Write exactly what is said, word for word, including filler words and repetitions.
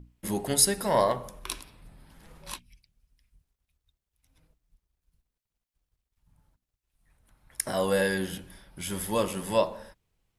Niveau conséquent, hein. Ah ouais, je, je vois, je vois.